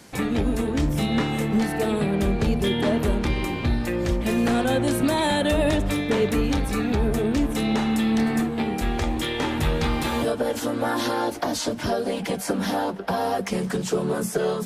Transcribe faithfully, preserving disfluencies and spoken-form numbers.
Who's gonna be the devil? And none of this matters, baby, it's you, it's you. You're bad for my heart, I should probably get some help. I can't control myself,